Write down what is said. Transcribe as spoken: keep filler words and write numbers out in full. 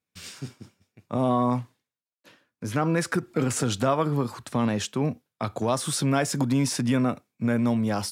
А, не знам, днеска разсъждавах върху това нещо. Ако аз осемнайсет години седя на, на едно място,